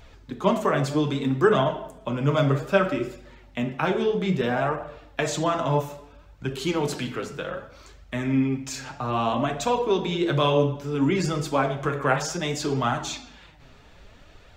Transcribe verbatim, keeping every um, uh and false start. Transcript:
The conference will be in Brno on November thirtieth, and I will be there as one of the keynote speakers there. And uh, my talk will be about the reasons why we procrastinate so much,